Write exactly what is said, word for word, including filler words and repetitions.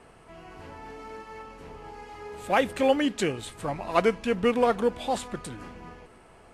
five kilometers from Aditya Birla Group Hospital.